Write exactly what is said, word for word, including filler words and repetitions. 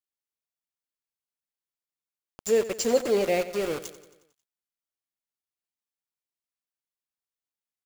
Джой, почему ты не реагируешь?